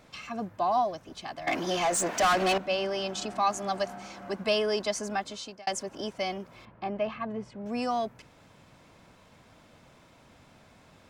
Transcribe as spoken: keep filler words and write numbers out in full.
have a ball with each other. And he has a dog named Bailey, and she falls in love with, with Bailey just as much as she does with Ethan. And they have this real